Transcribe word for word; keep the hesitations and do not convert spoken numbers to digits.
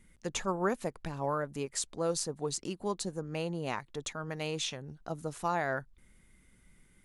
The terrific power of the explosive was equal to the maniac determination of the fire.